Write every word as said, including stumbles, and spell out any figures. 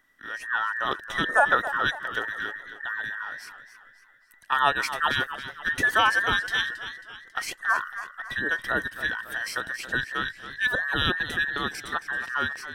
August two thousand nineteen, a Chicago, a target for that festival, even